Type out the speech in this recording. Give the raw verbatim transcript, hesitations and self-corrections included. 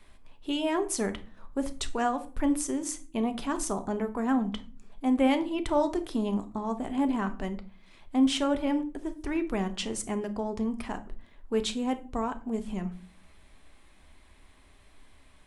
He answered, "With twelve princes in a castle underground." And then he told the king all that had happened, and showed him the three branches and the golden cup which he had brought with him.